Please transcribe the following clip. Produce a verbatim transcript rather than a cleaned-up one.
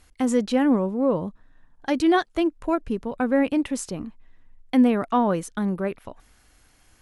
As a general rule, I do not think poor people are very interesting, and they are always ungrateful.